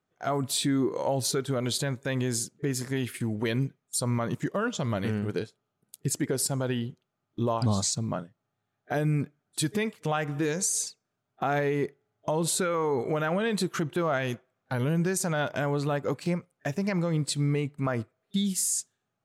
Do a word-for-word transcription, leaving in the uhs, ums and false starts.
how to also to understand the thing is basically if you win some money, if you earn some money mm. with it, it's because somebody lost, lost some money. And to think like this, I also, when I went into crypto, I, I learned this and I, I was like, okay, I think I'm going to make my peace